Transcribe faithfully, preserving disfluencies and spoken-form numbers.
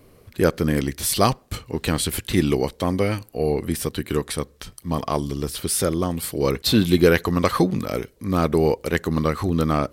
Det är att den är lite slapp och kanske för tillåtande, och vissa tycker också att man alldeles för sällan får tydliga rekommendationer när då rekommendationerna